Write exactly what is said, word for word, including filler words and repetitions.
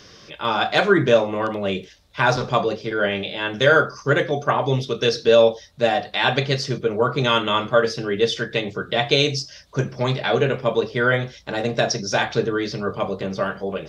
Uh, every bill normally has a public hearing, and there are critical problems with this bill that advocates who've been working on nonpartisan redistricting for decades could point out at a public hearing, and I think that's exactly the reason Republicans aren't holding